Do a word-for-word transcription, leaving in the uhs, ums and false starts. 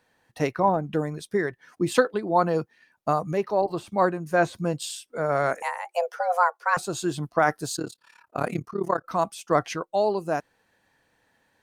take on during this period. We certainly want to uh, make all the smart investments, uh, improve our processes and practices, uh, improve our comp structure, all of that.